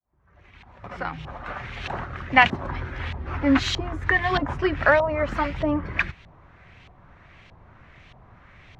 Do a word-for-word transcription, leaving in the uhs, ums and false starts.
So, that's why. And she's gonna like sleep early or something.